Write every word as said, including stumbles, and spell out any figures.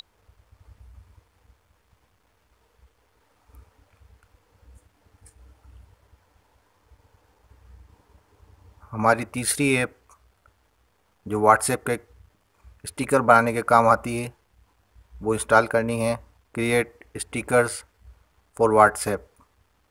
हमारी तीसरी ऐप जो व्हाट्सएप के स्टिकर बनाने के काम आती है वो इंस्टॉल करनी है, क्रिएट स्टिकर्स फॉर व्हाट्सएप।